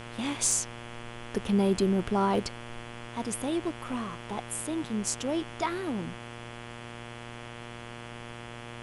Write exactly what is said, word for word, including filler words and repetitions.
"Yes," the Canadian replied. "A disabled craft that's sinking straight down."